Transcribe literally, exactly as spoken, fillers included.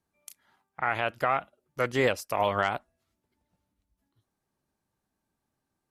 I had got the gist all right.